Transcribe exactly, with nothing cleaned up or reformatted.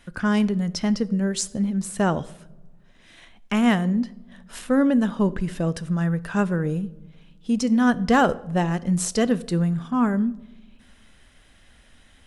more kind and attentive nurse than himself. And, firm in the hope he felt of my recovery, he did not doubt that, instead of doing harm,